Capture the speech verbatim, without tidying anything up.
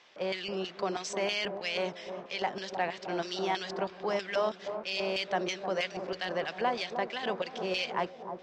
el conocer pues el, nuestra gastronomía, nuestros pueblos, eh, también poder disfrutar de la playa, está claro, porque aquí